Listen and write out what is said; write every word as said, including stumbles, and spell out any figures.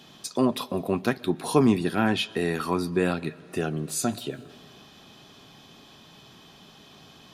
entre en contact au premier virage et Rosberg termine cinquième.